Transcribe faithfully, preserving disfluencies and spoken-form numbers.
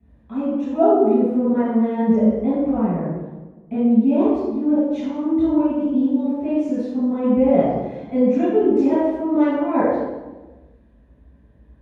I drove you from my land and empire, and yet you have charmed away the evil faces from my bed, and driven death from my heart.